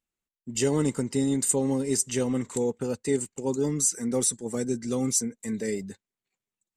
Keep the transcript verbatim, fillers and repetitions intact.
Germany continued former East German cooperative programs and also provided loans and aid.